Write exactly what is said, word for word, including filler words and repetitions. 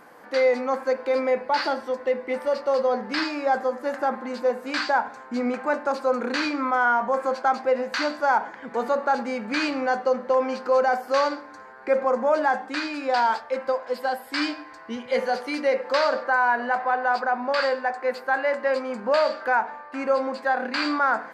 No sé qué me pasa, yo te pienso todo el día. Sos esa princesita y mi cuento son rimas. Vos sos tan preciosa, vos sos tan divina. Tonto mi corazón que por vos latía. Esto es así y es así de corta. La palabra amor es la que sale de mi boca. Tiro muchas rimas